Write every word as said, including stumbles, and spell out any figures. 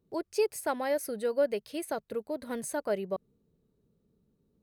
ଉଚିତ୍ ସମୟ ସୁଯୋଗ ଦେଖି ଶତ୍ରୁକୁ ଧ୍ୱଂସ କରିବ ।